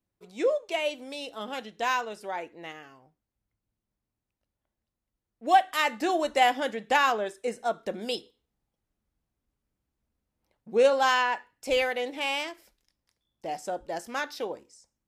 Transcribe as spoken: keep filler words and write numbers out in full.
If you gave me a hundred dollars right now, what I do with that hundred dollars is up to me. Will I tear it in half? That's up. That's my choice.